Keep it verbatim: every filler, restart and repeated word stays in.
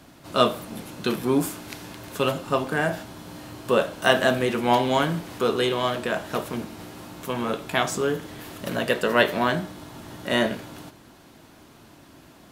of the roof for the hovercraft, but I, I made the wrong one. But later on, I got help from from a counselor, and I got the right one. And